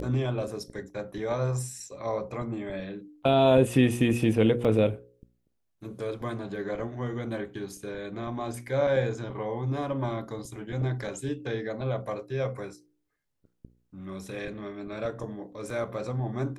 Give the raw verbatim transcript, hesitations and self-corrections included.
Tenía las expectativas a otro nivel. Ah, sí, sí, sí, suele pasar. Entonces, bueno, llegar a un juego en el que usted nada más cae, se roba un arma, construye una casita y gana la partida, pues no sé, no, no era como, o sea, para ese momento.